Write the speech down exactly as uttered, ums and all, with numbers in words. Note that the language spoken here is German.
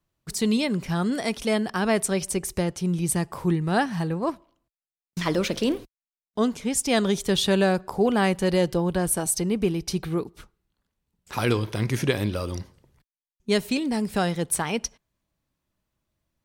funktionieren kann, erklären Arbeitsrechtsexpertin Lisa Kulmer. Hallo. Hallo Jacqueline. Und Christian Richter-Schöller, Co-Leiter der Doda Sustainability Group. Hallo, danke für die Einladung. Ja, vielen Dank für eure Zeit.